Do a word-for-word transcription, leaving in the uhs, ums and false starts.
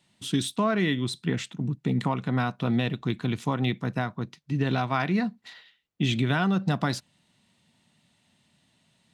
su istorija jūs prieš turbūt penkiolika metų amerikoj kalifornijoj patekot į didelę avariją išgyvenot nepaisant